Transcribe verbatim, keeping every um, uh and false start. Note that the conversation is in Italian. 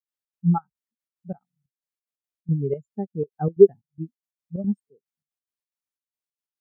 Mac Brown. Non mi resta che augurarvi buon ascolto.